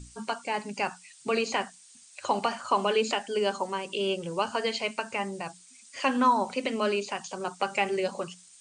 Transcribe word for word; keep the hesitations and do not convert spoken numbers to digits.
ประกันกับบริษัทของของบริษัทเรือของมายเองหรือว่าเขาจะใช้ประกันแบบข้างนอกที่เป็นบริษัทสำหรับประกันเรือขน